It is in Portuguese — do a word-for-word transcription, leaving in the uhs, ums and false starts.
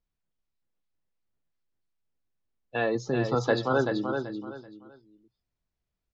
É, isso aí, são as sete maravilhas.